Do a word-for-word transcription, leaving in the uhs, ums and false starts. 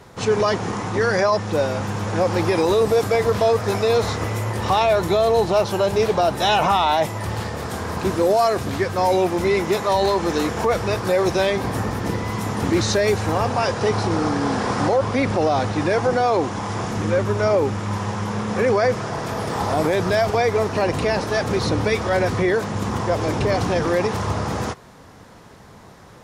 Sure like your help to help me get a little bit bigger boat than this. Higher gunnels, that's what I need, about that high. Keep the water from getting all over me and getting all over the equipment and everything. Be safe. And I might take some more people out. You never know. You never know. Anyway, I'm heading that way. Going to try to cast net me some bait right up here. Got my cast net ready.